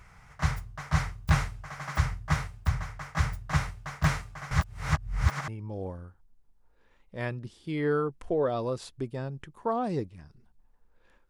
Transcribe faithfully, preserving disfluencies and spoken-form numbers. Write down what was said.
Anymore. And here poor Alice began to cry again.